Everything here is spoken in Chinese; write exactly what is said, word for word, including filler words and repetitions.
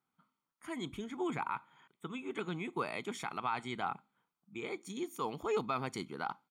看你平时不傻，怎么遇着个女鬼就傻了吧唧的？别急，总会有办法解决的。